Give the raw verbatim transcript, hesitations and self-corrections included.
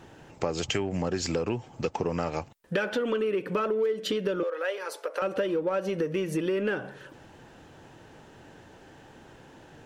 پازیټیو مریض لرو د کورونا غا. ډاکټر منیر اقبال ویل چې د لورلای هسپتال ته یوازې د دې ضلع نه